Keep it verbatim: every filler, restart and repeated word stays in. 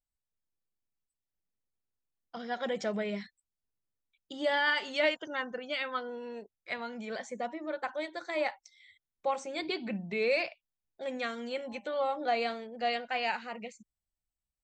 Oh, kakak udah coba ya? Iya, iya itu ngantrinya emang emang gila sih. Tapi menurut aku itu kayak porsinya dia gede, ngenyangin gitu loh, nggak yang nggak yang kayak harga.